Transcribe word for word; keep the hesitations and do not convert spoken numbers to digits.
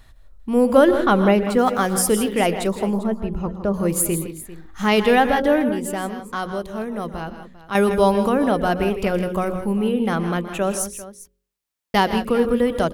মোগল সাম্ৰাজ্য আঞ্চলিক ৰাজ্যসমূহত বিভক্ত হৈছিল। হায়দৰাবাদৰ নিজাম, আৱধৰ নৱাব আৰু বংগৰ নৱাবে তেওঁলোকৰ ভূমিৰ নামমাত্ৰ দাবী কৰিবলৈ